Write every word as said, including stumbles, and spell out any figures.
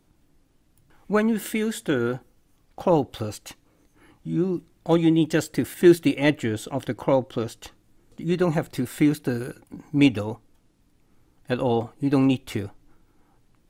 When you fuse the chloroplast, you all you need just to fuse the edges of the chloroplast. You don't have to fuse the middle at all. You don't need to.